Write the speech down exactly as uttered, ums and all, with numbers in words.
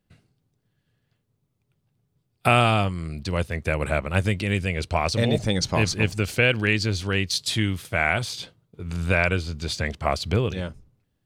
Um, do I think that would happen? I think anything is possible. Anything is possible. If, if the Fed raises rates too fast, that is a distinct possibility. Yeah.